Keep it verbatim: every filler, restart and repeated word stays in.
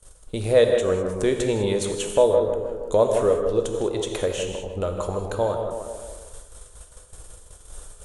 He had, during the thirteen years which followed, gone through a political education of no common kind.